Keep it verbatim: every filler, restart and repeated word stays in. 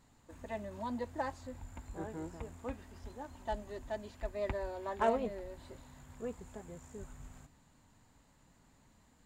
Ils prennent moins de place. Ah, mm-hmm. Oui, parce que c'est là. Tandis, tandis qu'avec la laine... Ah oui, oui c'est ça, bien sûr.